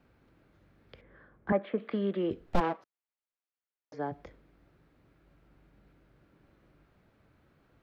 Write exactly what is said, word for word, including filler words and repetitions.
а четыре назад